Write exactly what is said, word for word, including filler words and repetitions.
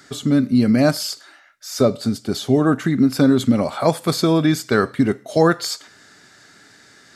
enforcement, E M S, substance disorder treatment centers, mental health facilities, therapeutic courts,